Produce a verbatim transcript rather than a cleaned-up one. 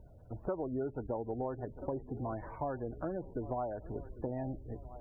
Several years ago, the Lord had placed in my heart an earnest desire to expand